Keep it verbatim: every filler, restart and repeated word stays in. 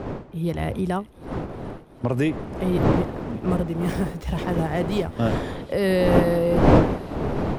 هي العائلة مرضي أي مرضي ترى حالة عادية. آه. آه